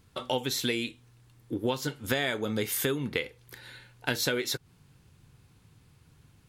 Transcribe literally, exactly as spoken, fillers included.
obviously wasn't there when they filmed it. And so it's